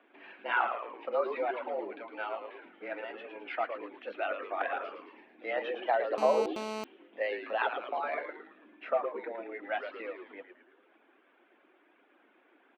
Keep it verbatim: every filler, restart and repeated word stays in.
Now, for those of you at home who don't know, we have an engine and truck in just about every firehouse. The engine carries the hose, they put out the fire, truck we go in, we rescue. We